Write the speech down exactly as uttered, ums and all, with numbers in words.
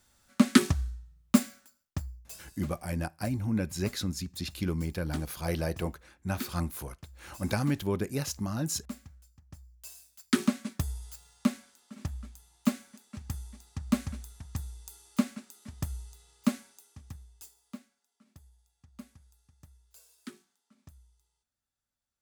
Über eine hundertsechsundsiebzig Kilometer lange Freileitung nach Frankfurt. Und damit wurde erstmals